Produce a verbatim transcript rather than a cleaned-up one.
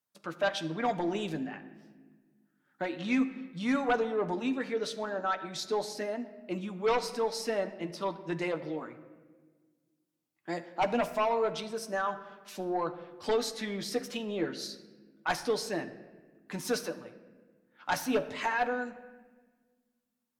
perfection, but we don't believe in that. Right? You, you, whether you're a believer here this morning or not, you still sin, and you will still sin until the day of glory. Right? I've been a follower of Jesus now for close to sixteen years. I still sin consistently. I see a pattern